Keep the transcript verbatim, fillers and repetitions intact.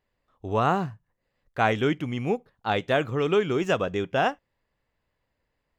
ৱাহ! কাইলৈ তুমি মোক আইতাৰ ঘৰলৈ লৈ যাবা, দেউতা